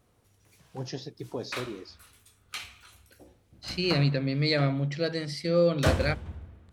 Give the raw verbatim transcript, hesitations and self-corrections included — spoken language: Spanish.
mucho ese tipo de series. Sí, a mí también me llama mucho la atención la trama